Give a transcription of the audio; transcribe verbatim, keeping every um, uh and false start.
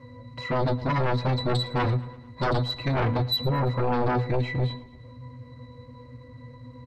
Through the planet's atmosphere, and obscure but small from all features.